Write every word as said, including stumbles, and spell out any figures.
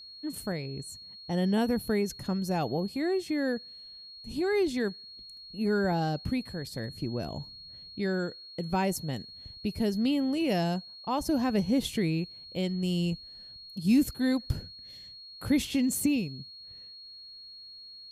phrase and another phrase comes out. Well, here's your, here is your, your uh, precursor, if you will, your advisement, because me and Leah also have a history in the youth group Christian scene.